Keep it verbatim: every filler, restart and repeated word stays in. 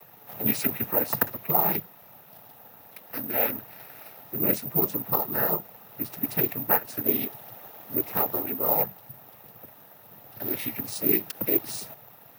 and you simply press apply, and then the most important part now is to be taken back to the vocabulary bar, and as you can see, it's